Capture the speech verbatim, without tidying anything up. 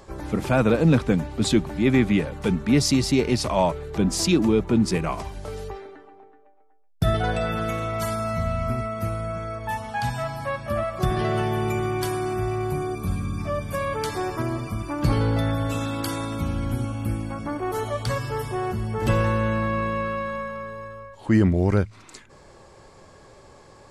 Vir verdere inligting besoek w w w punt b c c s a punt co punt z a. Goeiemôre.